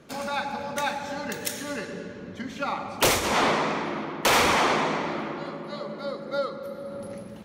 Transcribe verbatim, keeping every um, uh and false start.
Come on back, come on back. Shoot it, shoot it. Two shots. Move, move, move, move.